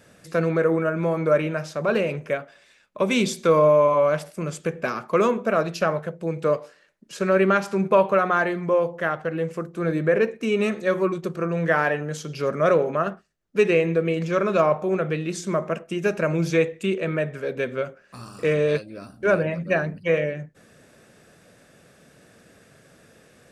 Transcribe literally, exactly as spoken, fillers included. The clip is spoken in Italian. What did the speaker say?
numero uno al mondo Aryna Sabalenka. Ho visto, è stato uno spettacolo, però diciamo che appunto sono rimasto un po' con l'amaro in bocca per l'infortunio di Berrettini e ho voluto prolungare il mio soggiorno a Roma, vedendomi il giorno dopo una bellissima partita tra Musetti e Medvedev. Ah, E bella, bella, effettivamente bella. anche